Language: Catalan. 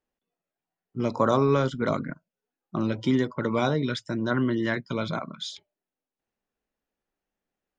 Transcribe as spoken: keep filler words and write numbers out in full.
La corol·la és groga, amb la quilla corbada i l'estendard més llarg que les ales.